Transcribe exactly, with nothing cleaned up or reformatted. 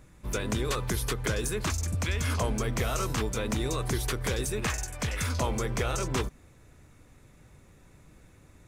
Данила, ты что, крейзи? О май гад, был Данила, ты что, крейзи? О май гад, был